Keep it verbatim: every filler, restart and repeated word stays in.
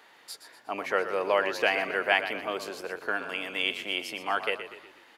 um, which are the largest diameter vacuum hoses that are currently in the H V A C market.